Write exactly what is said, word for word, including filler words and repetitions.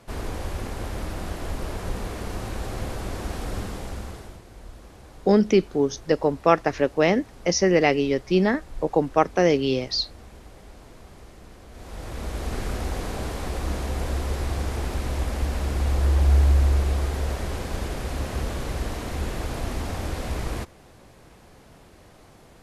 Un tipus de comporta freqüent és el de la guillotina o comporta de guies.